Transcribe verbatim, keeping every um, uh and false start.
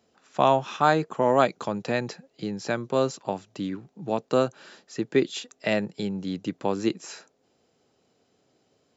found high chloride content in samples of the water seepage and in the deposits